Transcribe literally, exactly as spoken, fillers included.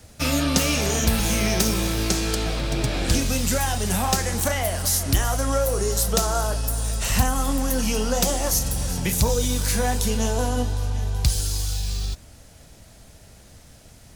In me and you, you've been driving hard and fast. Now the road is blocked. How long will you last before you're cracking up?